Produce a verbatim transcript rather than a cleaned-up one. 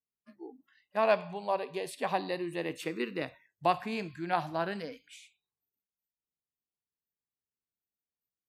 Ya Rabbi bunları eski halleri üzere çevir de bakayım günahları neymiş.